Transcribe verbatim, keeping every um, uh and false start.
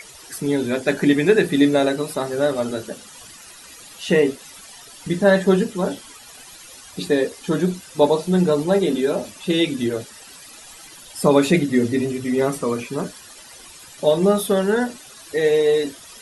kısmını yazıyor. Hatta klibinde de filmle alakalı sahneler var zaten. Şey, bir tane çocuk var. İşte çocuk babasının gazına geliyor. Şeye gidiyor. Savaşa gidiyor. Birinci Dünya Savaşı'na. Ondan sonra ee,